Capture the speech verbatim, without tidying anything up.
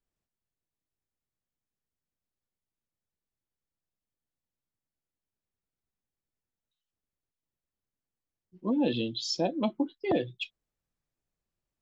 Ué, gente, sério? Mas por quê? Tipo,